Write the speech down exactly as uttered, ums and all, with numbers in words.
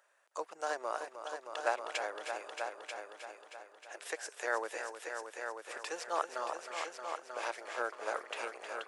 Open thy mind to that which I reveal, and fix it there within, for 'tis not knowledge, but having heard without retaining it.